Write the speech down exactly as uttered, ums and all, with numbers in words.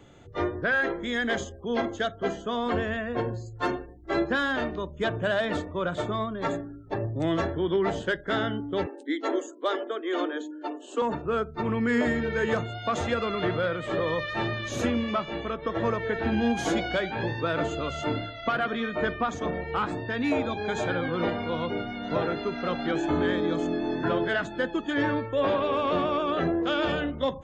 de quien escucha tus sones, tango que atraes corazones con tu dulce canto y tus bandoneones. Sos de un humilde y espaciado el universo, sin más protocolo que tu música y tus versos. Para abrirte paso has tenido que ser brujo, por tus propios medios lograste tu triunfo. Tango